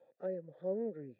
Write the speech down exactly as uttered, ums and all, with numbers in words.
I am hungry.